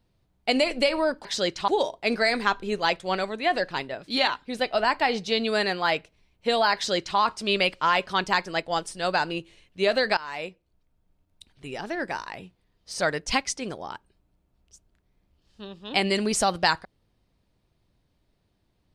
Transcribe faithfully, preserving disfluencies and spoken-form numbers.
And they they were actually cool. And Graham, happy, he liked one over the other, kind of. Yeah. He was like, oh, that guy's genuine, and, like, he'll actually talk to me, make eye contact, and, like, wants to know about me. The other guy, the other guy started texting a lot. Mm-hmm. And then we saw the background.